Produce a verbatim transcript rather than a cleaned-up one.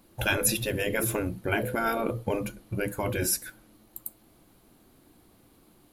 Trennen sich die Wege von Blackwell und Rykodisc.